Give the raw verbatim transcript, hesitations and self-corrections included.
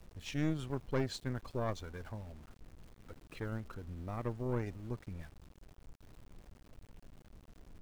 The shoes were placed in a closet at home, but Karen could not avoid looking at them.